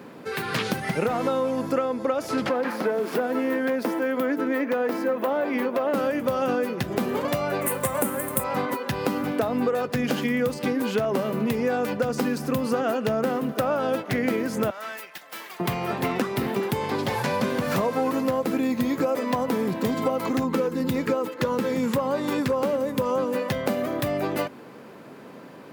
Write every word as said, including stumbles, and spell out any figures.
Рано утром просыпайся, за невестой выдвигайся, вай, вай, вай. Там братыш ее с кинжалом не отдаст сестру за даром, так и знай. Табур напряги карманы, тут вокруг одни капканы, вай, вай, вай.